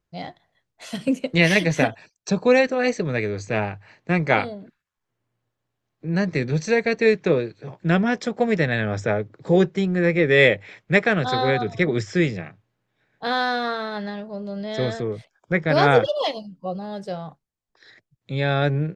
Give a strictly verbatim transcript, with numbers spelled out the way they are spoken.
ね。いや、なんかさ、チョコレートアイスもだけどさ、なんか、うん。なんていう、どちらかというと、生チョコみたいなのはさ、コーティングだけで、中のチョコレートって結構あ薄いじゃん。あ、ああ、なるほどね。そうそう。だか食わずら、嫌いなのかな、じゃあ。いやー、